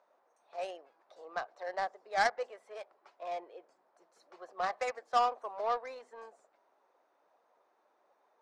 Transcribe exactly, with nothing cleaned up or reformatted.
hey, came out, turned out to be our biggest hit, and it, it was my favorite song for more reasons.